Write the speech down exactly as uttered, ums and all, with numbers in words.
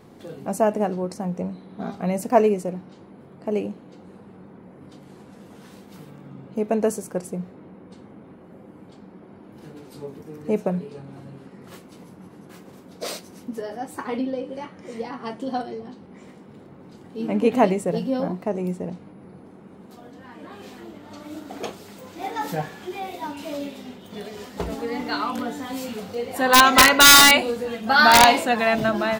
असं हात घाल, बोट सांगते मी. हां, आणि असं खाली घे, जरा खाली घे. हे पण तसंच कर सेम. हे पण जरा साडीला इकडे या हात लावायला. आणखी खाली सर, खाली घे सर. चला बाय बाय बाय सगळ्यांना बाय.